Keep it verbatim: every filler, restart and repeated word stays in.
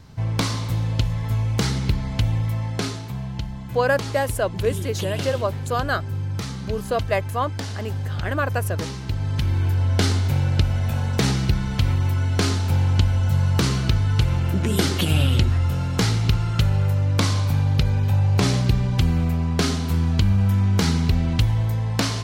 परत त्या सबवे स्टेशनाचेर वच्चों ना. बुरसो प्लॅटफॉर्म आनी घाण मारता सगळे.